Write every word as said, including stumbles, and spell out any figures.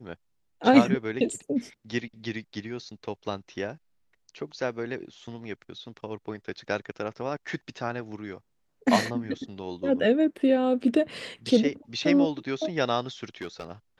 mi? Aynen. Çağırıyor böyle gir, Kesin. gir, gir- giriyorsun toplantıya. Çok güzel böyle sunum yapıyorsun. PowerPoint açık arka tarafta var. Küt bir tane vuruyor. Anlamıyorsun ne Evet, olduğunu. evet ya. Bir de Bir kelime şey bir şey mi oldu tanımlıyor. diyorsun yanağını sürtüyor sana.